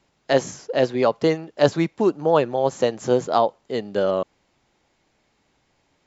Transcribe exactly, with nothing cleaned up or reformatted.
as as we obtain as we put more and more sensors out in the